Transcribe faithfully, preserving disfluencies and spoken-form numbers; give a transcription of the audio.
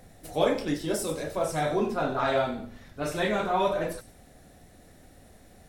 Freundliches und etwas herunterleiern, das länger dauert als